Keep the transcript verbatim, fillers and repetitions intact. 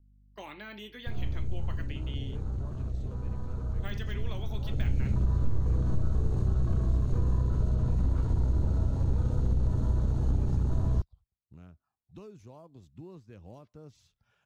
ก่อนหน้านี้ก็ยังเห็นทำตัวปกติดีใครจะไปรู้หรอว่าเขาคิดแบบนั้นDois jogos, duas derrotas,